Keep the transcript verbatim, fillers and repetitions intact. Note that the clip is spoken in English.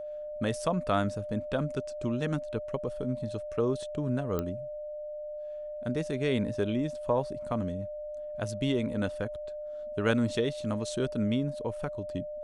may sometimes have been tempted to limit the proper functions of prose too narrowly. And this again is at least false economy, as being in effect the renunciation of a certain means or faculty